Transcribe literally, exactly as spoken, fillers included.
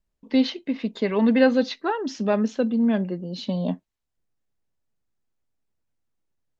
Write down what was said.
Değişik bir fikir. Onu biraz açıklar mısın? Ben mesela bilmiyorum dediğin şeyi.